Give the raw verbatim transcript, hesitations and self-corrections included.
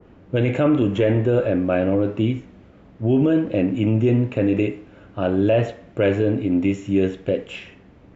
When it comes to gender and minorities, women and Indian candidates are less present in this year's batch.